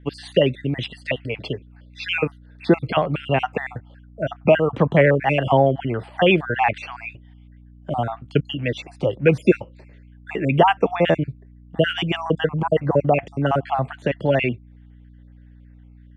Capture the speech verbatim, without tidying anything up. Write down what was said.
with stakes the Michigan State game too. Should have, should have talked about it out there. Uh, better prepared at home when you're favored, actually, um, to beat Michigan State. But still, they got the win. Now they get a little bit of a break going back to the non-conference they play